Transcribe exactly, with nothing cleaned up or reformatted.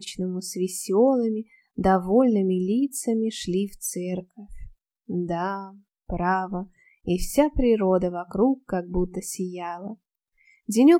по-праздничному с веселыми, довольными лицами шли в церковь. Да, право, и вся природа вокруг как будто сияла. Денек